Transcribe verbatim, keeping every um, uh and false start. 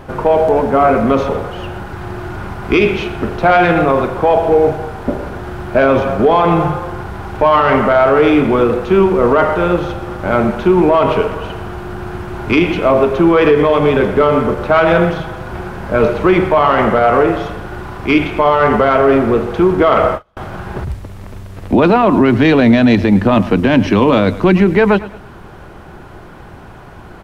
corporal guided missiles. Each battalion of the corporal has one firing battery with two erectors and two launchers. Each of the two eighty millimeter gun battalions has three firing batteries, each firing battery with two guns. Without revealing anything confidential, uh, could you give us